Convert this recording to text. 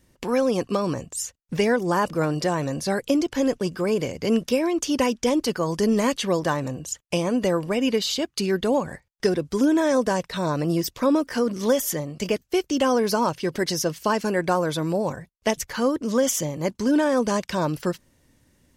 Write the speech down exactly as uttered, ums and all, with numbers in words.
brilliant moments. Their lab-grown diamonds are independently graded and guaranteed identical to natural diamonds. And they're ready to ship to your door. Go to Blue Nile dot com and use promo code LISTEN to get fifty dollars off your purchase of five hundred dollars or more. That's code LISTEN at Blue Nile dot com for